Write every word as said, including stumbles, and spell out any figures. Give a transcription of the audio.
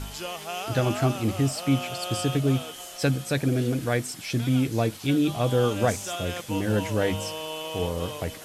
Donald Trump, in his speech specifically, said that Second Amendment rights should be like any other rights, like marriage rights or like